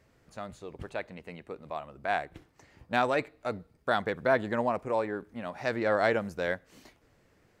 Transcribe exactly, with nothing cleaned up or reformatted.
so it'll protect anything you put in the bottom of the bag. Now, like a brown paper bag, you're going to want to put all your you know, heavier items there.